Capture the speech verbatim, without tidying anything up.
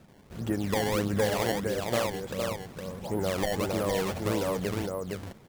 getting better every day. I want that, so, you know, let us know, you know, you know,